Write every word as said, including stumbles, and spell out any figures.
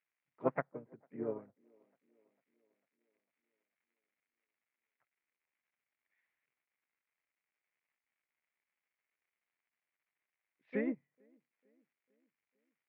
Cosas con sentido, weón. Sí,